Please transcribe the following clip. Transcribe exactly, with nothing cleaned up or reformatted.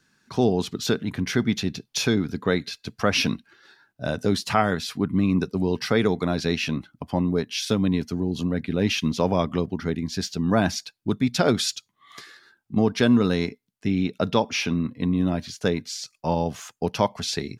caused, but certainly contributed to the Great Depression. Uh, those tariffs would mean that the World Trade Organization, upon which so many of the rules and regulations of our global trading system rest, would be toast. More generally, the adoption in the United States of autocracy